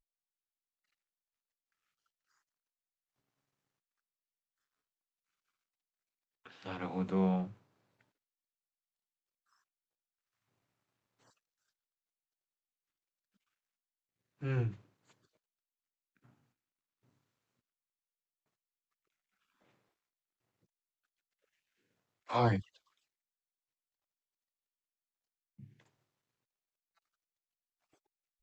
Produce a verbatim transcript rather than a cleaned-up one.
なるほど。うん。はい。